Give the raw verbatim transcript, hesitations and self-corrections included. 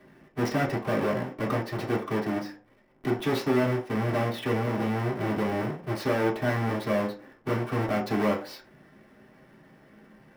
They started quite well, but got into difficulties. Did just the right thing without straining again and again, and so tearing themselves went from bad to worse.